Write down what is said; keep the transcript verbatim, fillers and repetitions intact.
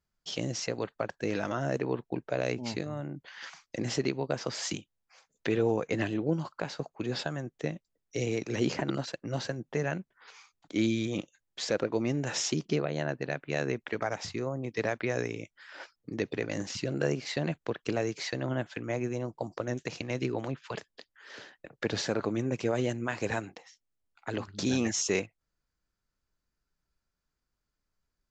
negligencia por parte de la madre por culpa de la Ujú. adicción, en ese tipo de casos sí, pero en algunos casos, curiosamente, eh, las hijas no se, no se enteran y se recomienda sí que vayan a terapia de preparación y terapia de, de prevención de adicciones porque la adicción es una enfermedad que tiene un componente genético muy fuerte, pero se recomienda que vayan más grandes, a los Dale. quince.